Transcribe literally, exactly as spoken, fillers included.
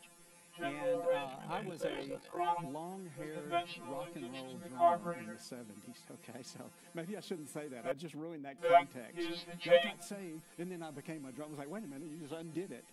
And uh, I was a long-haired rock and roll drummer in the seventies, okay? So maybe I shouldn't say that. I just ruined that context. I got saved, and then I became a drummer. I was like, wait a minute, you just undid it.